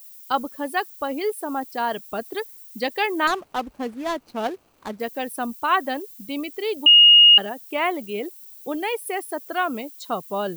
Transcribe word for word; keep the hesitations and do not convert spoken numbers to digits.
अबखज़क पहिल समाचार पत्र, जकर नाम अबखज़िया छल आ जकर सम्पादन दिमित्री गुलियार द्वारा कयल गेल, उन्नैस सए सत्रह मे छपल।